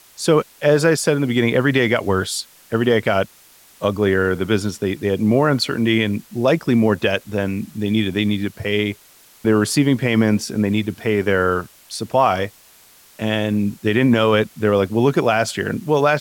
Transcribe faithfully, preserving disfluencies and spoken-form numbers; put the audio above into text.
So as I said in the beginning, every day it got worse. Every day it got uglier. The business, they, they had more uncertainty and likely more debt than they needed. They needed to pay, they were receiving payments and they need to pay their supply. And they didn't know it. They were like, well, look at last year. And well, last